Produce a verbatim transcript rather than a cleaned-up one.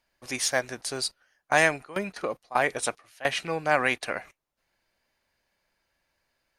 of these sentences I am going to apply as a professional narrator.